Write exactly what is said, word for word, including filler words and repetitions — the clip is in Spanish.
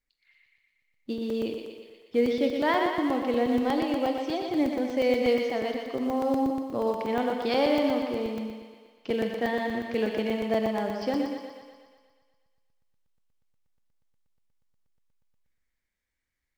Y yo dije, claro, como que los animales igual sienten, entonces debe saber cómo, o que no lo quieren, o que, que lo están, que lo quieren dar en adopción.